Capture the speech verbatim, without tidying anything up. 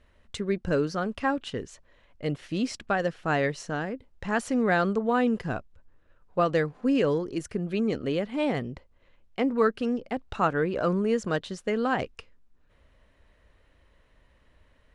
to repose on couches, and feast by the fireside, passing round the wine-cup, while their wheel is conveniently at hand, and working at pottery only as much as they like.